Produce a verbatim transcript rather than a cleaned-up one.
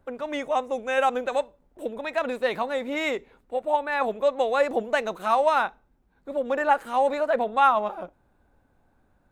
มันก็มีความสุขในระดับหนึ่งแต่ว่าผมก็ไม่กล้าปฏิเสธเขาไงพี่เพราะพ่อแม่ผมก็บอกว่าให้ผมแต่งกับเขาอะคือผมไม่ได้รักเขาพี่เข้าใจผมเปล่าอะ